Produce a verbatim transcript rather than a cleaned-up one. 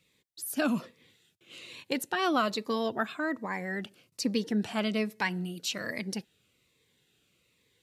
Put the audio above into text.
So it's biological. We're hardwired to be competitive by nature and to